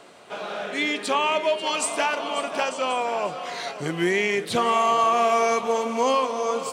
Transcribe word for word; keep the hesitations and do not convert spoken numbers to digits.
بیتاب و مضطر مرتضی، بیتاب و مضطر